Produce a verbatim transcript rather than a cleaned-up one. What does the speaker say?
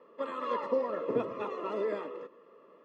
Out of the corner.